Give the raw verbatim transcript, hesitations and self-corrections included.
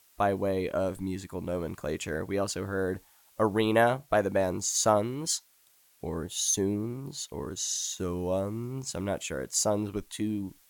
by way of musical nomenclature. We also heard Arena by the band Sons, or Soons, or Swans. I'm not sure. It's Sons with two